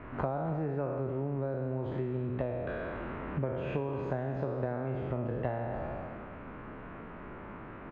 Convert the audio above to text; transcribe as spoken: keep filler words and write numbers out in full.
Cornices of the room were mostly intact, but showed signs of damage from the tap.